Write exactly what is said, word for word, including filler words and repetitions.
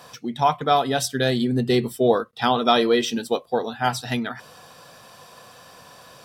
We talked about yesterday, even the day before, talent evaluation is what Portland has to hang their